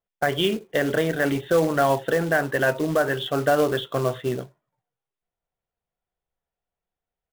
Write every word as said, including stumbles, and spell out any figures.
Allí el rey realizó una ofrenda ante la tumba del soldado desconocido.